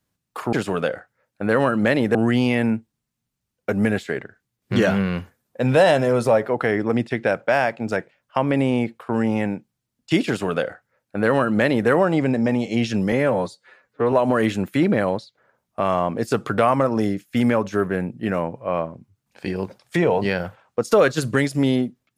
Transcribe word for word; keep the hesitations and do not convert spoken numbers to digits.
careers were there. And there weren't many. The Korean administrator. Yeah. Mm-hmm. And then it was like, okay, let me take that back. And it's like, how many Korean teachers were there? And there weren't many. There weren't even many Asian males. There were a lot more Asian females. Um, it's a predominantly female-driven, you know, um, field. Field. Yeah. But still, it just brings me